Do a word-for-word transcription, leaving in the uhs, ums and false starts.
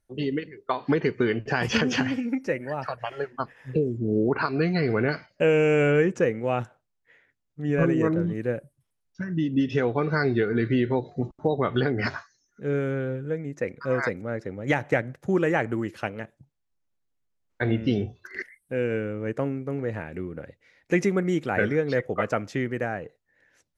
ดีไม่ถือกล้องไม่ถือปืนใช่ใช่ใช่เจ๋งว่ะช็อตนั้นเลยแบบโอ้โหทำได้ไงวะเนี่ยเออเจ๋งว่ะมีรายละเอียดแบบนี้ด้วยใช่ดีดีเทลค่อนข้างเยอะเลยพี่พวกพวกแบบเรื่องเนี้ยเออเรื่องนี้เจ๋งเออเจ๋งมากเจ๋งมากอยากอยากพูดแล้วอยากดูอีกครั้งอ่ะอันนี้จริงเออไว้ต้องต้องไปหาดูหน่อยจริงๆมันมีอีกหลายเรื่องเลยผมจำชื่อไม่ได้